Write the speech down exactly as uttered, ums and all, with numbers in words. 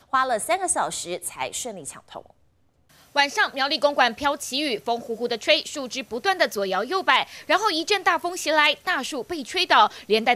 花了三个小时才顺利抢通。 晚上，苗栗公馆飘起雨，风呼呼的吹，树枝不断的左摇右摆，然后一阵大风袭来，大树被吹倒，连带